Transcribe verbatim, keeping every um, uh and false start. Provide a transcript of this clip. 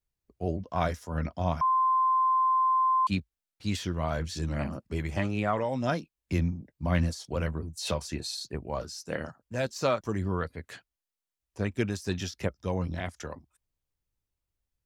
old eye for an eye. He, he survives in a, maybe hanging out all night in minus whatever Celsius it was there. That's uh, pretty horrific. Thank goodness they just kept going after him.